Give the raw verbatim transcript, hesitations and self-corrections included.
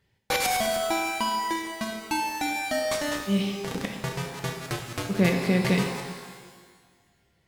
Okay, okay, okay.